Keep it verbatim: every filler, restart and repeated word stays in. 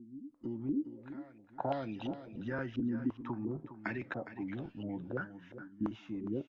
Ibi kandi byaje no gutuma areka uyu mwuga yishyira